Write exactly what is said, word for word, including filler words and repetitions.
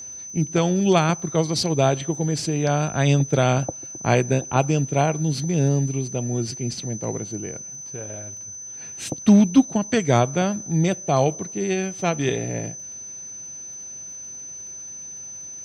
Então, lá, por causa da saudade, que eu comecei a, a entrar, a adentrar nos meandros da música instrumental brasileira. Certo. Tudo com a pegada metal, porque, sabe, é...